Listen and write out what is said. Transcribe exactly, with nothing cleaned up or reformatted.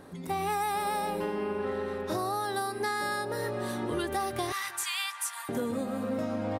홀로 남아 울다가 지쳐도